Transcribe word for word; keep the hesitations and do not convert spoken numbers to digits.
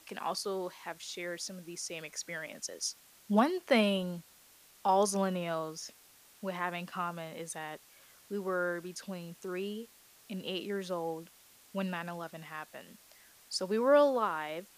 can also have shared some of these same experiences. One thing all Zillennials would have in common is that we were between three and eight years old when nine eleven happened. So we were alive